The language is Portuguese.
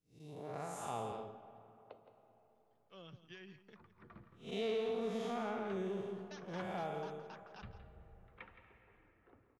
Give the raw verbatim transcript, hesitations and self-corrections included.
Ah, e aí?